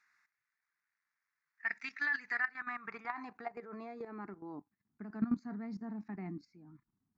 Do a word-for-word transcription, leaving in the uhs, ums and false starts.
Article literàriament brillant i ple d'ironia i amargor, però que no em serveix de referència.